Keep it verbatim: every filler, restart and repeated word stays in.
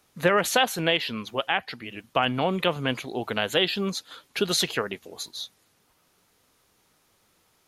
Their assassinations were attributed by non-governmental organizations to the security forces.